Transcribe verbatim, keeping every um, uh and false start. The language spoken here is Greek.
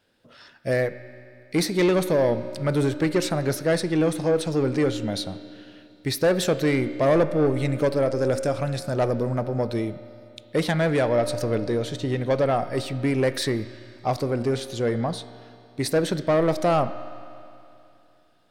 Ε, είσαι και λίγο στο, με τους speakers αναγκαστικά είσαι και λίγο στο χώρο της αυτοβελτίωσης μέσα. Πιστεύεις ότι παρόλο που γενικότερα τα τελευταία χρόνια στην Ελλάδα μπορούμε να πούμε ότι έχει ανέβει η αγορά της αυτοβελτίωσης και γενικότερα έχει μπει η λέξη αυτοβελτίωση στη ζωή μας, πιστεύεις ότι παρόλα αυτά